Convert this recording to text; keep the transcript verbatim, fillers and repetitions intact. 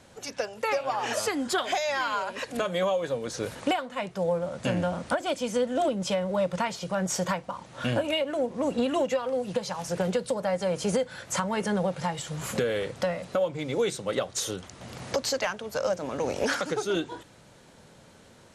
去等对吧？慎重。对啊。那棉花为什么不吃？量太多了，真的。而且其实录影前我也不太习惯吃太饱，因为录录一录就要录一个小时，可能就坐在这里，其实肠胃真的会不太舒服。对对。那万平，你为什么要吃？不吃，等下肚子饿怎么录影？可是。